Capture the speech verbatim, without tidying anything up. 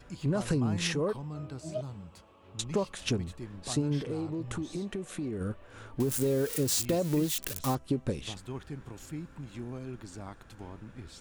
Nothing short obstruction seemed able to interfere with their established occupation.